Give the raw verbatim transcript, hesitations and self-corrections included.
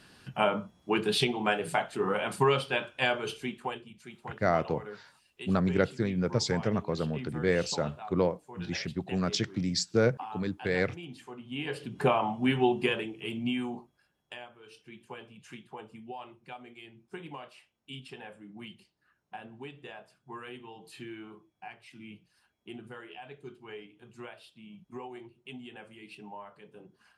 um, with a single manufacturer. And for us that Airbus three twenty, three twenty-one order, una migrazione in data center è una cosa molto diversa, quello agisce più con una checklist come il P E R. Airbus three twenty, three twenty-one coming in pretty much each and every week. And with that, we're able to actually, in a very adequate way, address the growing Indian aviation market. And